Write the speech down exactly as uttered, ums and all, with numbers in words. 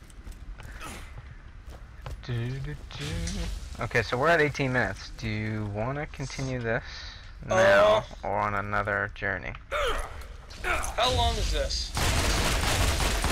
Okay, so we're at eighteen minutes. Do you want to continue this now uh, or on another journey? How long is this?